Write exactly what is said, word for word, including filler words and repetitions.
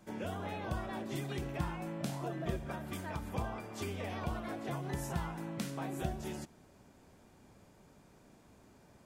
Não é hora de brincar, comer pra ficar forte, é hora de almoçar. Mas antes